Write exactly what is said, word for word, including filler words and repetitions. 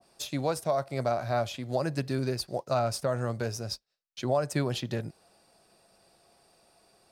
she was talking about how she wanted to do this, uh, start her own business. She wanted to, and she didn't.